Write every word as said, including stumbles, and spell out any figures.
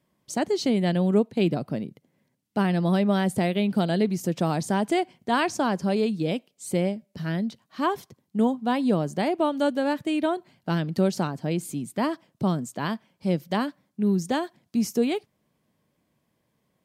سطح شنیدن اون رو پیدا کنید. برنامه‌های ما از طریق این کانال بیست و چهار ساعته در ساعت‌های یک، سه، پنج، هفت، نه و یازده بامداد به وقت ایران و همینطور ساعت‌های سیزده، پانزده، هفده، نوزده، بیست و یک